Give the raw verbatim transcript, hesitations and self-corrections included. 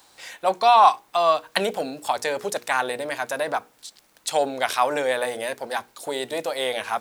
แล้วก็เอออันนี้ผมขอเจอผู้จัดการเลยได้ไหมครับจะได้แบบชมกับเขาเลยอะไรอย่างเงี้ยผมอยากคุยด้วยตัวเองอะครับ